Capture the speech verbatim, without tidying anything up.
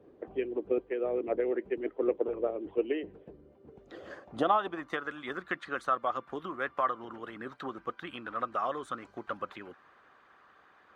பட்டியம் கொடுப்பதற்கு ஏதாவது நடவடிக்கை மேற்கொள்ளப்படுகிறதா என்று சொல்லி ஜனாதிபதி தேர்தலில் எதிர்க்கட்சிகள் சார்பாக பொது வேட்பாளர் ஒருவரை நிறுத்துவது பற்றி இன்று நடந்த ஆலோசனை கூட்டம் பற்றிய